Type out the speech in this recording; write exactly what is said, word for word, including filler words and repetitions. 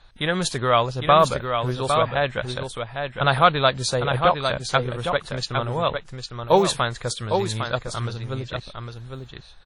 You know Mister Gural is a barber who is also a hairdresser, and I hardly like to say a doctor out of respect to Mister Manuel. Always finds customers in these upper Amazon villages.